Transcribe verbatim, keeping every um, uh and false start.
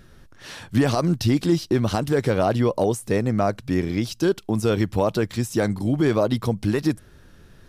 Wir haben täglich im Handwerkerradio aus Dänemark berichtet. Unser Reporter Christian Grube war die komplette